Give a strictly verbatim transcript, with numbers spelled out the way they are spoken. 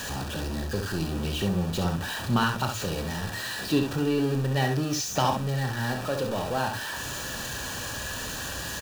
ครับเนี่ยก็คืออยู่ในช่วงวงจรมาร์กอักเสบนะจุด preliminary stop เนี่ยนะฮะก็จะบอกว่า